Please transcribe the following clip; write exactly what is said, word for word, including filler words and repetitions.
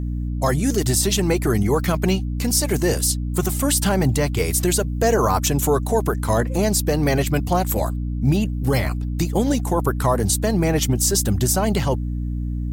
Are you the decision maker in your company? Consider this. For the first time in decades, there's a better option for a corporate card and spend management platform. Meet Ramp, the only corporate card and spend management system designed to help